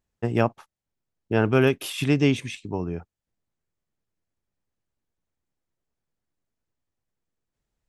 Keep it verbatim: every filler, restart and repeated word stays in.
E, yap. Yani böyle kişiliği değişmiş gibi oluyor.